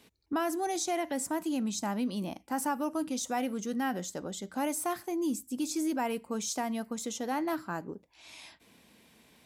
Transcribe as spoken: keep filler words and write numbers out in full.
مضمون شعر قسمتی که میشنویم اینه: تصور کن کشوری وجود نداشته باشه. کار سخت نیست. دیگه چیزی برای کشتن یا کشته شدن نخواهد بود.